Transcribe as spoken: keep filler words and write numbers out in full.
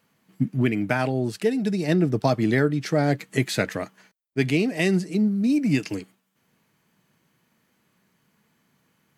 winning battles, getting to the end of the popularity track, et cetera. The game ends immediately.